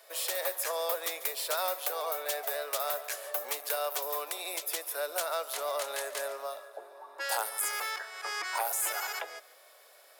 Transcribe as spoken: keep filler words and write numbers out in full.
شه تاریک شب جان دلبر می جوانی تی طلب جان دلبر تنزیل حسن